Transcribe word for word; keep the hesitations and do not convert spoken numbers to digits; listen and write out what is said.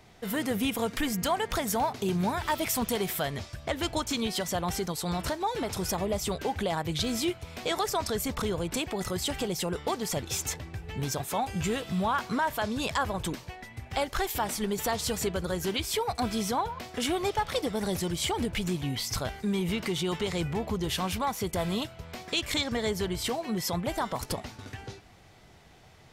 veut de vivre plus dans le présent et moins avec son téléphone. Elle veut continuer sur sa lancée dans son entraînement, mettre sa relation au clair avec Jésus et recentrer ses priorités pour être sûre qu'elle est sur le haut de sa liste. Mes enfants, Dieu, moi, ma famille avant tout. Elle préface le message sur ses bonnes résolutions en disant « Je n'ai pas pris de bonnes résolutions depuis des lustres, mais vu que j'ai opéré beaucoup de changements cette année, écrire mes résolutions me semblait important. »